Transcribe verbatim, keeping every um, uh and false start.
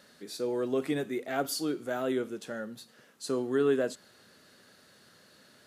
So we're looking at the absolute value of the terms. So really that's